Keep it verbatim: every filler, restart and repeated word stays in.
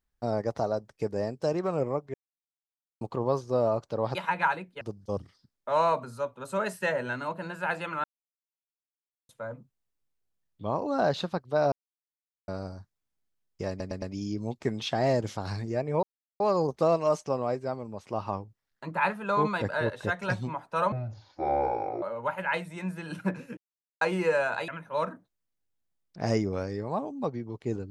آه جت على قد كده يعني تقريبا الراجل. الميكروباص ده اكتر واحد اي حاجه عليك يعني. ضد. اه بالظبط، بس هو يستاهل لان هو كان نازل عايز يعمل معاه فلوس، فاهم. ما هو شافك بقى يعني يعني ممكن مش عارف يعني هو هو غلطان اصلا وعايز يعمل مصلحة اهو. انت عارف اللي هو اما فكك يبقى فكك. شكلك محترم، واحد عايز ينزل اي اي يعمل حوار. ايوه ايوه ما هم بيبقوا كده.